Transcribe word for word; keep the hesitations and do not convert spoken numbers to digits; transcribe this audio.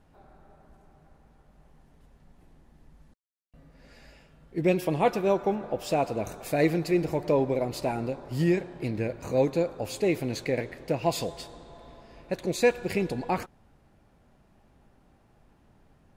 U bent van harte welkom op zaterdag vijfentwintig oktober aanstaande hier in de Grote of Stefanuskerk te Hasselt. Het concert begint om acht uur.